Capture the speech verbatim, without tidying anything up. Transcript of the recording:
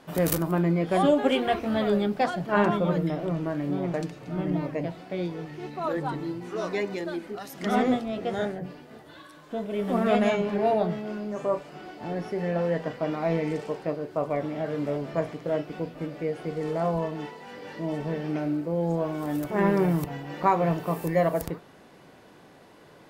Saya pernah menanyakan. Sobrina ko nalinyam ka sa. Ah, sobrina. Oh, menanyakan. Menanyakan. Menanyakan. Sobrina. Menanyakan. Sila ya tapano ay lipo ka paparni aron daw pasti kranti ko timpia sila lawan. Oh, Fernando ang ano. Kabrang kakulyara kasi